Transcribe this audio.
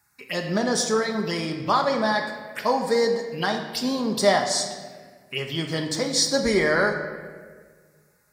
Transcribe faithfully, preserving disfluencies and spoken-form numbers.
Administering the Bobby Mack COVID nineteen test. If you can taste the beer,